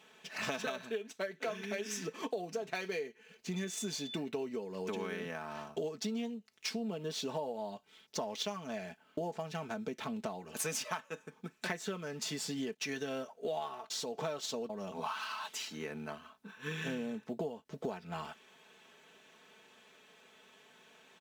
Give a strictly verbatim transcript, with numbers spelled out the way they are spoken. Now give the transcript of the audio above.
夏天才刚开始哦，在台北今天四十度都有了，我觉得。对呀、啊，我今天出门的时候哦，早上哎、欸，我方向盘被烫到了，真假的？开车门其实也觉得哇，手快要熟了，哇，天哪！嗯，不过不管啦。